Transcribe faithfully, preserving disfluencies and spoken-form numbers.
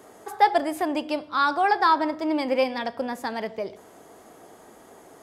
പ്രതിസന്ധിക്കും ആഗോളതാപനത്തിനുമെതിരെ നടക്കുന്ന സമരത്തിൽ